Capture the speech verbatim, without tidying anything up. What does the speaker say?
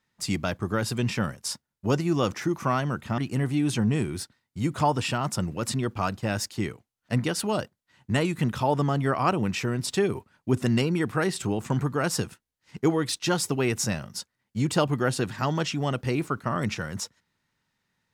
To you by Progressive Insurance. Whether you love true crime or comedy interviews or news, you call the shots on what's in your podcast queue. And guess what? Now you can call them on your auto insurance too with the Name Your Price tool from Progressive. It works just the way it sounds. You tell Progressive how much you want to pay for car insurance,